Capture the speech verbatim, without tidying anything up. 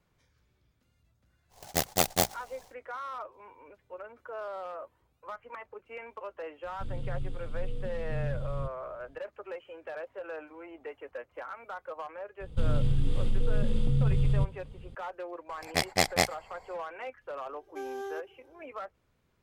Aș explica spunând că va fi mai puțin protejat în ceea ce privește uh, drepturile și interesele lui de cetățean dacă va merge să, să solicite un certificat de urbanism pentru a-și face o anexă la locuință și nu îi va